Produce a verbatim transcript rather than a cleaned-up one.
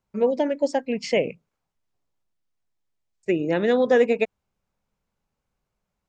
Me gustan mis cosas cliché. Sí, a mí no me gusta de que, que